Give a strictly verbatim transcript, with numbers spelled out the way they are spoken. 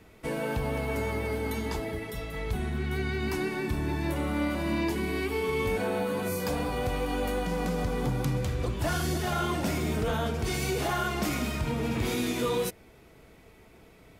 Tanda wirang di hatiku,